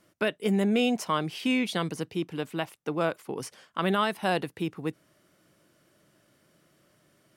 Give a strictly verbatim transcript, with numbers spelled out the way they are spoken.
But in the meantime, huge numbers of people have left the workforce. I mean, I've heard of people with